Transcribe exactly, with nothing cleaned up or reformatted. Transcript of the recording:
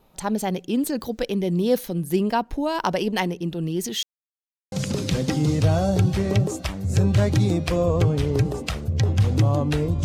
Batam ist eine Inselgruppe in der Nähe von Singapur, aber eben eine indonesische.